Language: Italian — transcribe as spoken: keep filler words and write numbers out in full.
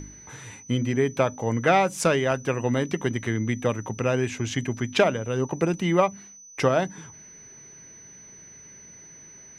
in diretta con Gazza e altri argomenti, quindi che vi invito a recuperare sul sito ufficiale Radio Cooperativa, cioè